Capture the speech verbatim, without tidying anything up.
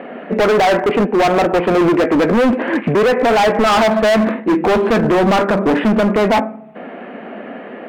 important direct question, two one mark question will be get. That means direct में light में आ सकते हैं, equal से दो मार्क का क्वेश्चन बन जाएगा।